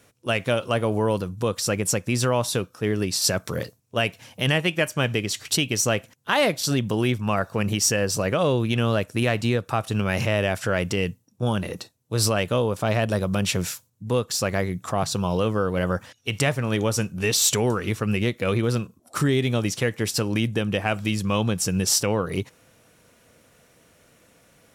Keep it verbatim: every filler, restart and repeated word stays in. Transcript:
like a like a world of books. Like it's like these are all so clearly separate. Like, and I think that's my biggest critique is like, I actually believe Mark when he says like, oh, you know, like the idea popped into my head after I did Wanted was like, oh, if I had like a bunch of books, like I could cross them all over or whatever. It definitely wasn't this story from the get-go. He wasn't creating all these characters to lead them to have these moments in this story.